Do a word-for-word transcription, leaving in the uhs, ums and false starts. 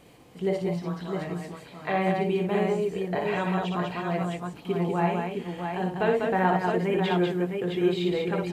listening to my clients, and you'd be amazed at how much my clients give away, uh, both about the nature of the, of the issue they come to